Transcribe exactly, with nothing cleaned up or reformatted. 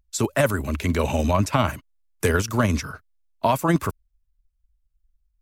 so everyone can go home on time. There's Grainger, offering